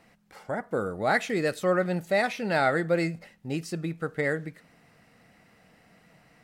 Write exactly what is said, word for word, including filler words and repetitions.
Prepper. Well, actually, that's sort of in fashion now. Everybody needs to be prepared because